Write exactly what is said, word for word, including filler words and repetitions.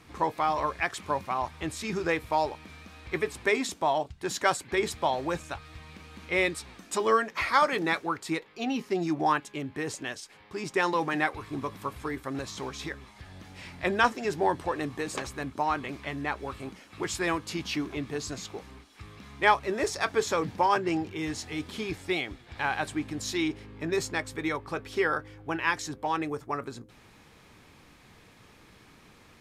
profile or X profile and see who they follow. If it's baseball, discuss baseball with them. And to learn how to network to get anything you want in business, please download my networking book for free from this source here. And nothing is more important in business than bonding and networking, which they don't teach you in business school. Now, in this episode, bonding is a key theme, uh, as we can see in this next video clip here, when Axe is bonding with one of his employees.